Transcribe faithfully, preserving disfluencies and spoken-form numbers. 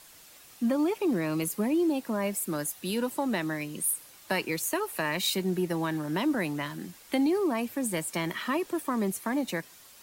The living room is where you make life's most beautiful memories. But your sofa shouldn't be the one remembering them. The new life-resistant, high-performance furniture